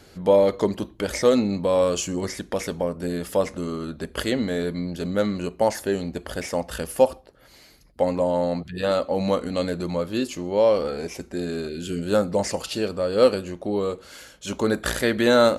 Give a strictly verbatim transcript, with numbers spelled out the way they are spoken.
Bah, comme toute personne, bah, je suis aussi passé par des phases de déprime et j'ai même, je pense, fait une dépression très forte pendant bien au moins une année de ma vie, tu vois. Et C'était, je viens d'en sortir d'ailleurs et du coup, euh, je connais très bien